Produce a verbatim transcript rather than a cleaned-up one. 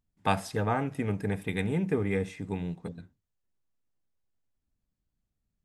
Passi avanti, non te ne frega niente o riesci comunque?